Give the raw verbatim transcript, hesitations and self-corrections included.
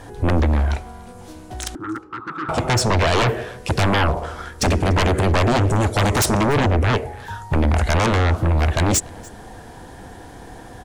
mendengar. Kita sebagai ayah, kita mau jadi pribadi-pribadi yang punya kualitas mendengar lebih baik, mendengarkan anak, mendengarkan istri.